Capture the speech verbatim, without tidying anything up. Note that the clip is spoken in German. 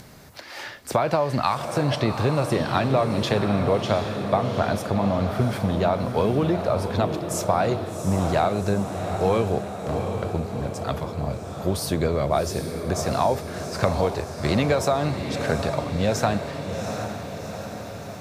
zweitausendachtzehn steht drin, dass die Einlagenentschädigung Deutscher Bank bei eins Komma fünfundneunzig Milliarden Euro liegt, also knapp zwei Milliarden Euro. Wir runden jetzt einfach mal großzügigerweise ein bisschen auf. Es kann heute weniger sein, es könnte auch mehr sein.